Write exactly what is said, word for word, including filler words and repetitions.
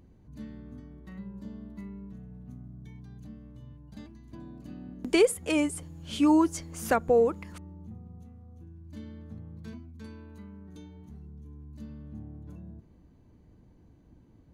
This is huge support.